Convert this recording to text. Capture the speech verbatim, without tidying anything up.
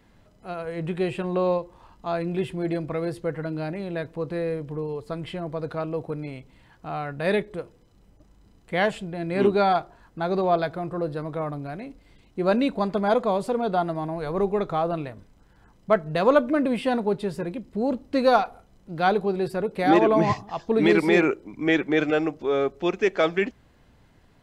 ఎడ్యుకేషన్లో English medium ప్రవేశపెట్టడం కానీ, లేకపోతే ఇప్పుడు సంక్షేమ పథకాల్లో కొన్ని డైరెక్ట్ క్యాష్ నేరుగా నగదు వాళ్ళ అకౌంట్లో జమ కావడం కానీ, ఇవన్నీ కొంతమేరకు అవసరమే, దాన్ని మనం ఎవరు కూడా కాదనలేము. బట్ డెవలప్మెంట్ విషయానికి వచ్చేసరికి పూర్తిగా గాలికి వదిలేశారు. కేవలం అప్పులు. మీరు మీరు మీరు నన్ను పూర్తిగా కంప్లీట్